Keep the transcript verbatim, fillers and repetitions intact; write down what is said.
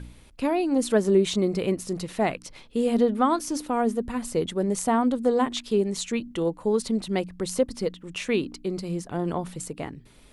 Carrying this resolution into instant effect, he had advanced as far as the passage when the sound of the latchkey in the street door caused him to make a precipitate retreat into his own office again.